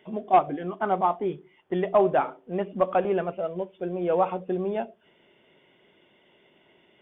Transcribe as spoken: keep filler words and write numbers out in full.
مقابل انه انا بعطيه اللي اودع نسبه قليله مثلا نص في المية واحد في المية